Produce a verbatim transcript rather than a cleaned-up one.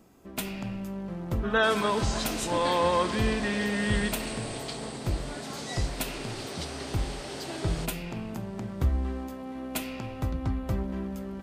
لموت صابرين